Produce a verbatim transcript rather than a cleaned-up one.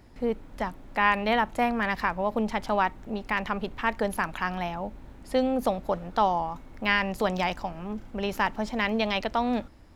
คือจากการได้รับแจ้งมานะคะเพราะว่าคุณชัชวัฒน์มีการทำผิดพลาดเกินสามครั้งแล้วซึ่งส่งผลต่องานส่วนใหญ่ของบริษัทเพราะฉะนั้นยังไงก็ต้อง